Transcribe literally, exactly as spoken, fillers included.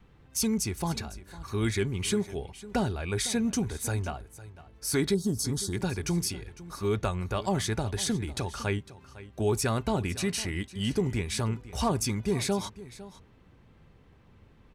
经济发展和人民生活带来了深重的灾难。随着疫情时代的终结和党的二十大的胜利召开，国家大力支持移动电商、跨境电商。